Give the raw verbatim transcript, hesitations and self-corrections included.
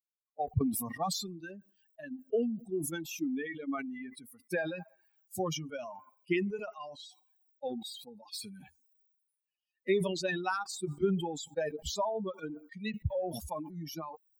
op een verrassende en onconventionele manier te vertellen voor zowel kinderen als ons volwassenen. Een van zijn laatste bundels bij de psalmen, een knipoog van u zou